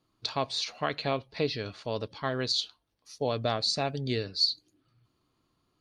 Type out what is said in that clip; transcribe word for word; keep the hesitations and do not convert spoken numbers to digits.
top strikeout pitcher for the Pirates for about seven years.